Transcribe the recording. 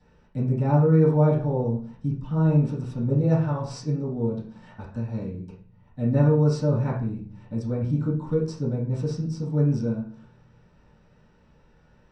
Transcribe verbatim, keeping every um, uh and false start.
In the gallery of Whitehall he pined for the familiar house in the wood at The Hague, and never was so happy as when he could quit the magnificence of Windsor